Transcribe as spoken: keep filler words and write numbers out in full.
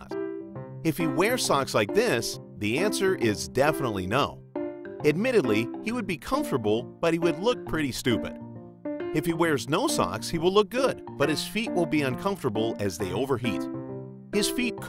If he wears socks like this, the answer is definitely no. Admittedly, he would be comfortable, but he would look pretty stupid. If he wears no socks, he will look good, but his feet will be uncomfortable as they overheat. His feet